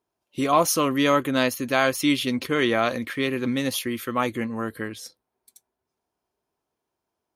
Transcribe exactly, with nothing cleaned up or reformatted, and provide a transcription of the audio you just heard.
He also reorganized the diocesan curia and created a ministry for migrant workers.